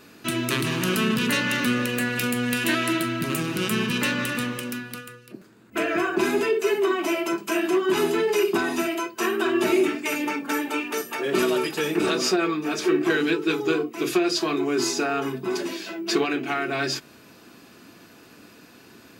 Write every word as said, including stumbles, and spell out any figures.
That's, um, that's from Pyramid. The, the, the first one was um, To One in Paradise.